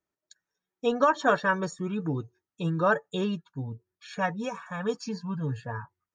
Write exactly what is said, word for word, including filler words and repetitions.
انگار چهارشنبه‌سوری بود، انگار عید بود، شبیه همه چیز بود اون شب.